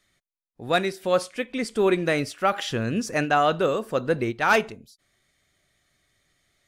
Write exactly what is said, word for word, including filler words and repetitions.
One is for strictly storing the instructions and the other for the data items.